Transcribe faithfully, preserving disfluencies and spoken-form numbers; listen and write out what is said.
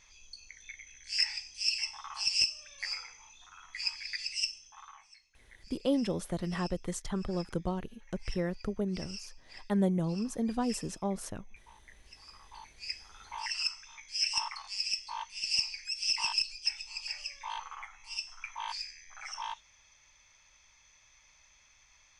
The angels that inhabit this temple of the body appear at the windows, and the gnomes and vices also.